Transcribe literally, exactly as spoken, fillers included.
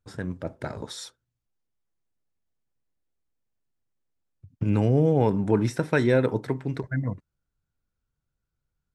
empatados. No, volviste a fallar otro punto menos.